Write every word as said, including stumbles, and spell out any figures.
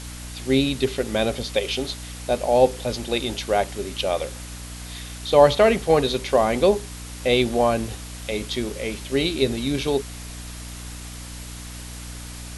three different manifestations that all pleasantly interact with each other. So our starting point is a triangle, A one, A two, A three, in the usual